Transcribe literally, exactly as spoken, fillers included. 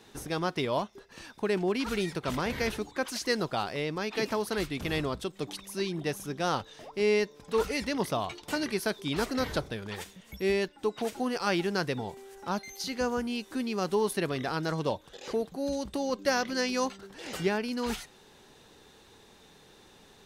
ですが待てよ、これモリブリンとか毎回復活してんのか。えー、毎回倒さないといけないのはちょっときついんですが、えー、っとえでもさ、タヌキさっきいなくなっちゃったよね。えー、っとここにあいるな。でもあっち側に行くにはどうすればいいんだ。あ、なるほど、ここを通って危ないよ。槍の